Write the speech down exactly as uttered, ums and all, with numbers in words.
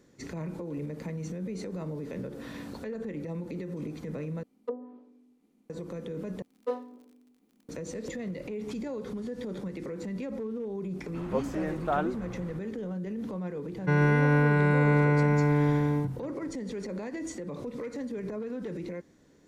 გარკვეული მექანიზმები ისევ გამოვიყენოთ. ყველაფერი დამოკიდებული იქნება იმაზე საზოგადოება წესებს. ჩვენ ერთი და ოცდაოთხ პროცენტია ბოლო ორი კვირის მაჩვენებელი დღევანდელი მდგომარეობით. ორ პროცენტს როცა გადაცდება, ხუთ პროცენტს ვერ დაველოდებით.